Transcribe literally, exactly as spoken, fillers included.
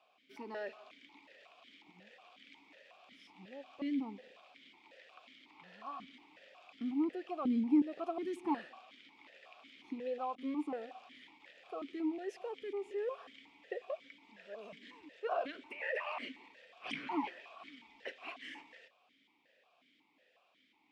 そのそのペンダント、ああの時の人間の子供ですか。君のお父さん、とても美味しかったですよ。笑ってやる。